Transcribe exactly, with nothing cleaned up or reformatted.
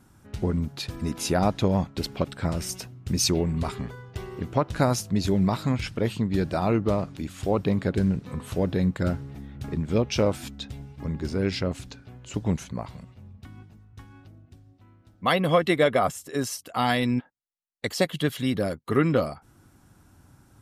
und Initiator des Podcasts Mission Machen. Im Podcast Mission Machen sprechen wir darüber, wie Vordenkerinnen und Vordenker in Wirtschaft und Gesellschaft Zukunft machen. Mein heutiger Gast ist ein Executive Leader, Gründer